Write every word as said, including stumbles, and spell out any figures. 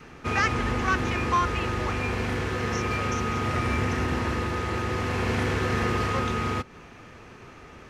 Back to the dropship on the point.